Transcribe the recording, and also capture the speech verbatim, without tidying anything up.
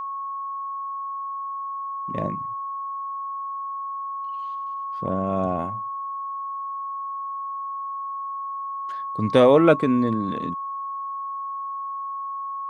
يعني. ف كنت هقول لك ان ال...